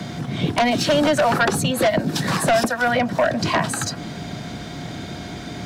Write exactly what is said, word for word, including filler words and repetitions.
and it changes over a season, so it's a really important test.